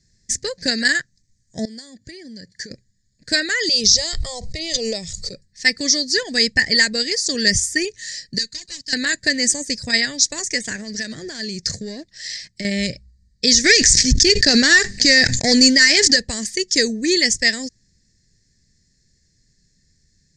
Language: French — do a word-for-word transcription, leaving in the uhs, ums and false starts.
C'est pas comment on empire notre cas. Comment les gens empirent leur cas. Fait qu'aujourd'hui, on va élaborer sur le C de comportement, connaissance et croyance. Je pense que ça rentre vraiment dans les trois. Euh, et je veux expliquer comment que on est naïf de penser que oui, l'espérance